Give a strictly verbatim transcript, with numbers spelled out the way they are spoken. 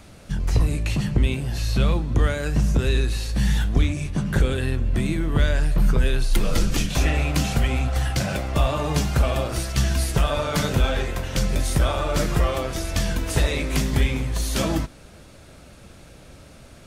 Take me so breathless, we could be reckless. Love you change me at all costs. Starlight and star-crossed. Take me so